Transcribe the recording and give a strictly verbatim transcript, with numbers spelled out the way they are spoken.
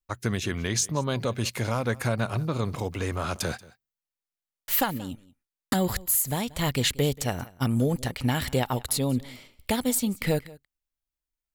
Fragte mich im nächsten Moment, ob ich gerade keine anderen Probleme hatte. Funny. Auch zwei Tage später, am Montag nach der Auktion, gab es in Kirk